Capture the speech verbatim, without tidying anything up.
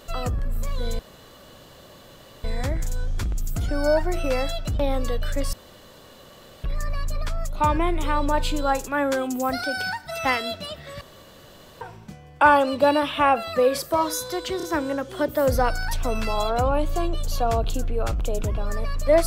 up there, two over here, and a Chris. Comment how much you like my room, one to ten. I'm gonna have baseball stitches. I'm gonna put those up tomorrow, I think, so I'll keep you updated on it. This